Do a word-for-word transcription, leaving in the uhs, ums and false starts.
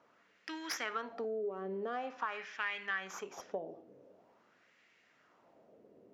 two seven two one nine five five nine six four.